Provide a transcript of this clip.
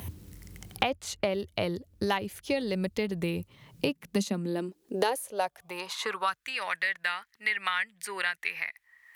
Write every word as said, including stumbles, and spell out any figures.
H L L Lifecare limited ਦੇ ਇੱਕ ਦਸ਼ਮਲਵ ਦਸ ਲੱਖ ਦੇ ਸ਼ੁਰੂਆਤੀ ਆਰਡਰ ਦਾ ਨਿਰਮਾਣ ਜ਼ੋਰਾਂ 'ਤੇ ਹੈ।